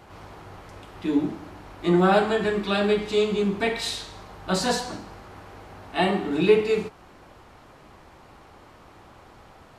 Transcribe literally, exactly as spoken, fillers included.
Two, environment and climate change impacts assessment and relative